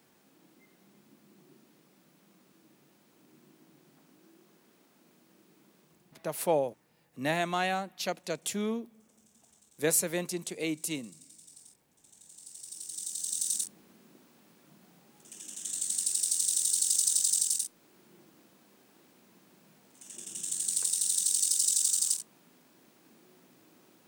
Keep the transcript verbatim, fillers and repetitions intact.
Chapter four, Nehemiah chapter two, verse seventeen to eighteen.